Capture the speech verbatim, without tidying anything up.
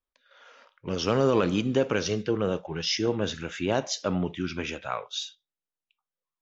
La zona de la llinda presenta una decoració amb esgrafiats amb motius vegetals.